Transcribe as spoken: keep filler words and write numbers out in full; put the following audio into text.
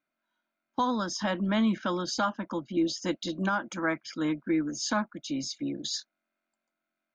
Polus had many philosophical views that did not directly agree with Socrates' views.